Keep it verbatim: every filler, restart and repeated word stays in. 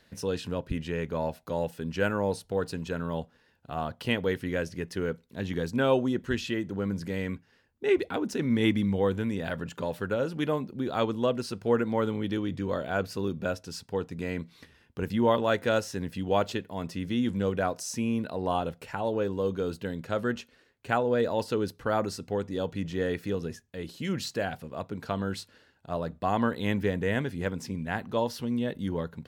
cancellation of L P G A golf, golf in general, sports in general. Uh, can't wait for you guys to get to it. As you guys know, we appreciate the women's game. Maybe I would say maybe more than the average golfer does. We don't. We I would love to support it more than we do. We do our absolute best to support the game. But if you are like us and if you watch it on T V, you've no doubt seen a lot of Callaway logos during coverage. Callaway also is proud to support the L P G A. Fields a, a huge staff of up and comers uh, like Bomber and Van Dam. If you haven't seen that golf swing yet, you are completely